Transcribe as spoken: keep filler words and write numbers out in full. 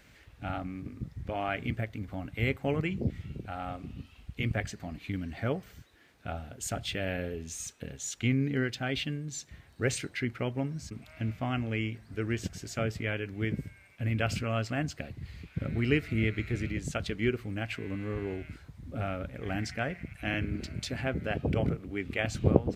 um, by impacting upon air quality, um, impacts upon human health, uh, such as uh, skin irritations, respiratory problems, and finally the risks associated with an industrialised landscape. Uh, we live here because it is such a beautiful natural and rural uh, landscape, and to have that dotted with gas wells